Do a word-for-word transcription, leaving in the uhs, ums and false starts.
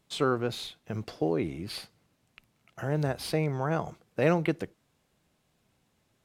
service employees are in that same realm. They don't get the